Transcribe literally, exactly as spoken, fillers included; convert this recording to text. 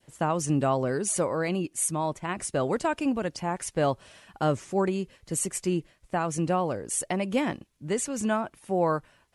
one thousand dollars or any small tax bill. We're talking about a tax bill of forty thousand to sixty thousand dollars. And again, this was not for